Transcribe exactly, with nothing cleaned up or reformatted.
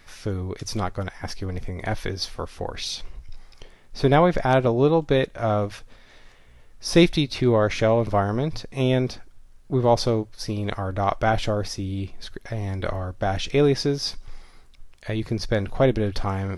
foo, it's not going to ask you anything. F is for force. So now we've added a little bit of safety to our shell environment, and we've also seen our .bashrc and our bash aliases. Uh, you can spend quite a bit of time